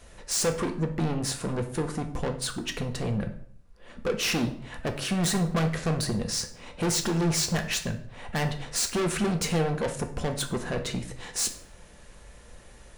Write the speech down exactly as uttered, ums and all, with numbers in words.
Separate the beans from the filthy pods which contain them. But she, accusing my clumsiness, hastily snatched them, and, skilfully tearing off the pods with her teeth,